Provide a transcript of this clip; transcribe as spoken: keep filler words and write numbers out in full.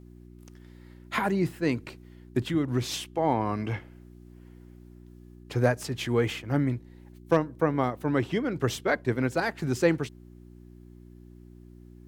How do you think that you would respond to that situation? I mean, from from a, from a human perspective, and it's actually the same perspective.